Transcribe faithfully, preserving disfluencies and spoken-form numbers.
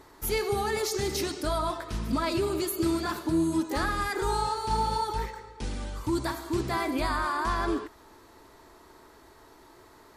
Всего лишь на чуток в мою весну на хуторок, хутор хуторям.